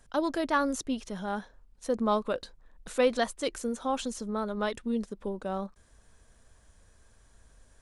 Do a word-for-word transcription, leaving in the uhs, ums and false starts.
"I will go down and speak to her," said Margaret, afraid lest Dixon's harshness of manner might wound the poor girl.